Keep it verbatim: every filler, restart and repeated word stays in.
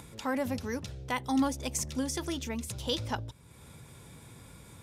Part of a group that almost exclusively drinks K-cup